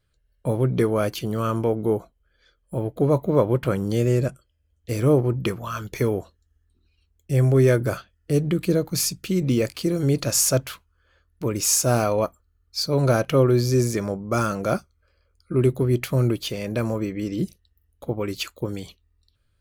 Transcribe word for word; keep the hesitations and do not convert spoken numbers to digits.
Obudde bwa kinywambogo, obukubakuba butonnyerera era obudde bwa mpewo. Embuyaga eddukira ku sipiidi ya kilomita ssatu buli ssaawa so ng'ate oluzzizzi mu bbanga luli ku bitundu kyenda mu bibiri ku buli kikumi.